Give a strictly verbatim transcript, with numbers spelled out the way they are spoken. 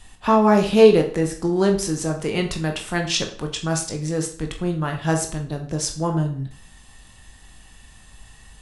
How I hated these glimpses of the intimate friendship which must exist between my husband and this woman.